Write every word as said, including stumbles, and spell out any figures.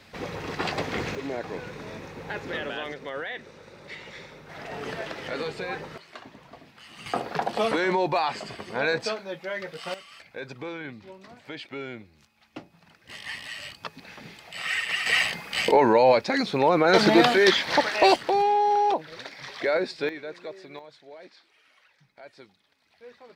Good mackerel. That's about as long as my red. As I said, boom or bust. And it's, it's boom. Fish boom. Alright, take us some line, mate. That's a good fish. Go, Steve. That's got some nice weight. That's a